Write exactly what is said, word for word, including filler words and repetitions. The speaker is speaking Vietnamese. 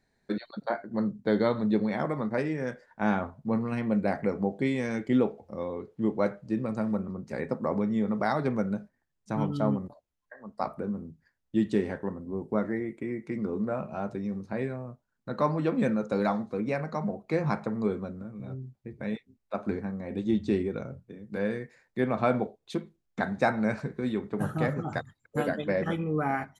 Tự nhiên mình ta mình từ cơ mình dùng cái áo đó mình thấy, ơ, à, mình hôm nay mình đạt được một cái, ơ, kỷ lục, ờ, vượt qua chính bản thân mình, mình chạy tốc độ bao nhiêu nó báo cho mình á, xong hôm sau Ừm. mình gắng mình tập để mình duy trì hoặc là mình vượt qua cái cái cái ngưỡng đó, à, tự nhiên mình thấy nó nó có giống như là tự động, tự giác nó có một kế hoạch trong người mình á là Ừm. phải phải tập luyện hàng ngày để duy trì cái đó, để để kêu là hơi một sức cạnh tranh nữa, cứ dùng trong ngoặc kép mình cạnh với bạn bè mình. Cạnh tranh và